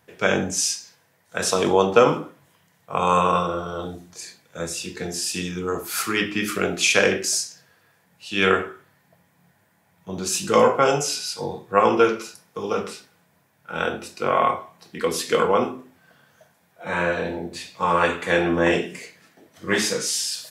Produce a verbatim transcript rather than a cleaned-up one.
Depends as I want them. Uh, and as you can see, there are three different shapes here on the cigar pens. So rounded, bullet, and the typical cigar one. And I can make recess